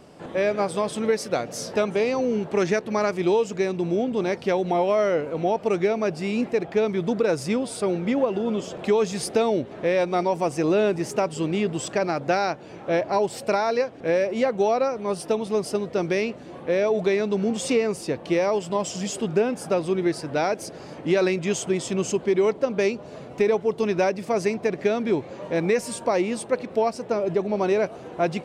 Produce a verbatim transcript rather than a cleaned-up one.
É, nas nossas universidades. Também é um projeto maravilhoso, Ganhando o Mundo, né, que é o maior, o maior programa de intercâmbio do Brasil. São mil alunos que hoje estão é, na Nova Zelândia, Estados Unidos, Canadá, é, Austrália. É, e agora nós estamos lançando também é, o Ganhando o Mundo Ciência, que é os nossos estudantes das universidades e, além disso, do ensino superior também ter a oportunidade de fazer intercâmbio é, nesses países para que possa, de alguma maneira, adquirir